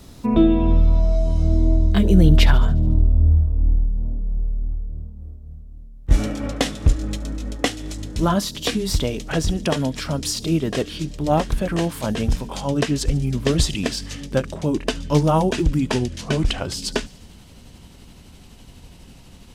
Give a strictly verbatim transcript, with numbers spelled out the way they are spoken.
I'm Elaine Cha. Last Tuesday, President Donald Trump stated that he blocked federal funding for colleges and universities that, quote, allow illegal protests.